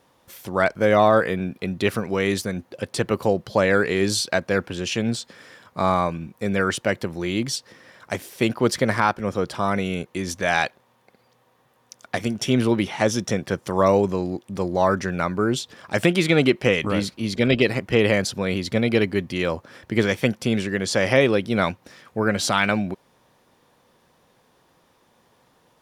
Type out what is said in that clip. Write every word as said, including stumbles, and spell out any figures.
threat they are in, in different ways than a typical player is at their positions um, in their respective leagues. I think what's going to happen with Ohtani is that I think teams will be hesitant to throw the the larger numbers. I think he's going to get paid. Right. He's he's going to get paid handsomely. He's going to get a good deal because I think teams are going to say, hey, like, you know, we're going to sign him.